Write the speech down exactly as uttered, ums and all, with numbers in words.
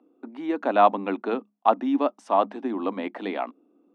വർഗീയ കലാപങ്ങൾക്ക് അതീവ സാധ്യതയുള്ള മേഖലയാണ്.